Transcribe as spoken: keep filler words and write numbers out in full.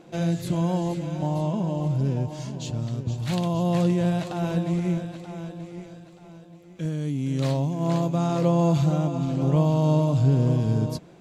تو ماه شبهای علی ای یاور و همراهت